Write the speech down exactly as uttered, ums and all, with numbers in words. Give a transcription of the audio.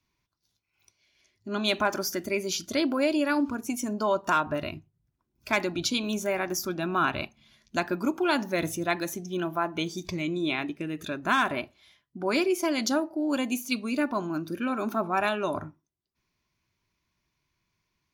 În o mie patru sute treizeci și trei, boierii erau împărțiți în două tabere. Ca de obicei, miza era destul de mare. Dacă grupul advers era găsit vinovat de hiclenie, adică de trădare, boierii se alegeau cu redistribuirea pământurilor în favoarea lor.